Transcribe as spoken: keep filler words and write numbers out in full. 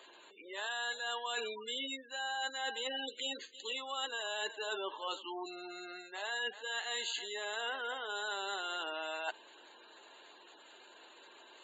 يا لوى الميزان بالقسط ولا تبخسوا الناس أشياء